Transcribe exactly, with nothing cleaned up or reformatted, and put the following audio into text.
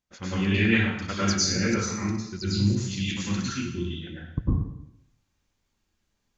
Familie hat traditionell das Amt des Mufti von Tripoli inne.